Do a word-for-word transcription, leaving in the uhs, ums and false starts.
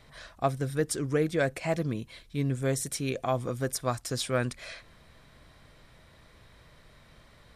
of the Wits Radio Academy, University of Witwatersrand.